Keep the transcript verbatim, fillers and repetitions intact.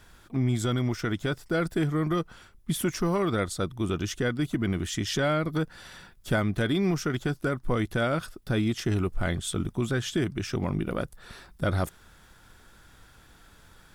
میزان مشارکت در تهران را بیست و چهار درصد گزارش کرده که به نوشته شرق کمترین مشارکت در پایتخت طی چهل و پنج سال گذشته به شمار می رود. در هفته